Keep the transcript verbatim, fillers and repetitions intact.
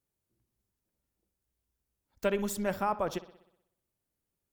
Tady musíme chápat, že